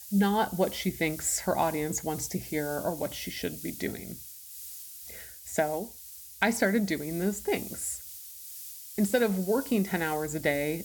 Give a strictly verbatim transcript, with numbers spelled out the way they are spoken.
not what she thinks her audience wants to hear or what she should be doing. So I started doing those things. Instead of working ten hours a day,